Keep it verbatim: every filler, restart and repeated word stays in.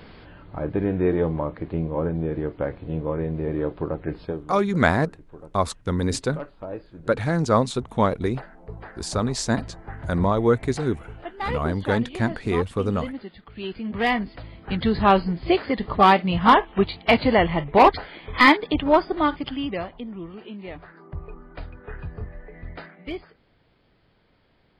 either in the area of marketing or in the area of packaging or in the area of product itself. Are you mad? Asked the minister. But Hans answered quietly, the sun is set and my work is over, and I am going to camp here for the night. Limited to creating brands. In two thousand six, it acquired Nihar, which H L L had bought, and it was the market leader in rural India. This